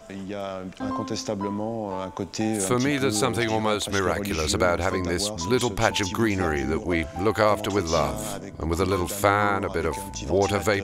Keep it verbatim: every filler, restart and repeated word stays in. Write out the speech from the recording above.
For me, there's something almost miraculous about having this little patch of greenery that we look after with love, and with a little fan, a bit of water vapor,